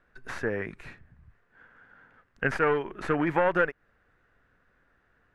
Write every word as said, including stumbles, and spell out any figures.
sake. And so, so we've all done